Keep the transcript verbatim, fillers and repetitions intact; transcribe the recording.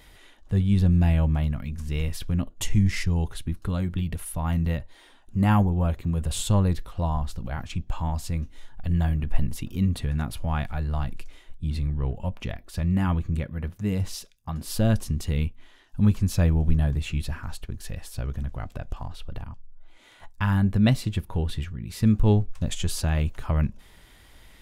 The user may or may not exist. We're not too sure because we've globally defined it. Now we're working with a solid class that we're actually passing a known dependency into, and that's why I like using rule objects. So now we can get rid of this uncertainty and we can say, well, we know this user has to exist, so we're going to grab their password out. And the message, of course, is really simple. Let's just say current